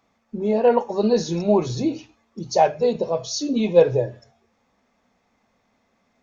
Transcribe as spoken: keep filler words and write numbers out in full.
Mi ara leqḍen azemmur zik, yettɛedday-d ɣef sin n yiberdan.